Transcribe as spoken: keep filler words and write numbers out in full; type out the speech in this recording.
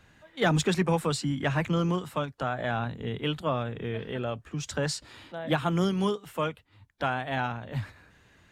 Jeg har måske også lige behov for at sige, jeg har ikke noget imod folk, der er øh, ældre øh, eller plus tres. Nej. Jeg har noget imod folk, der er...